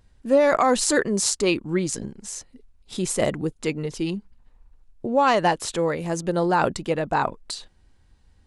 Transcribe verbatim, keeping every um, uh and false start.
"There are certain state reasons," he said with dignity, "why that story has been allowed to get about."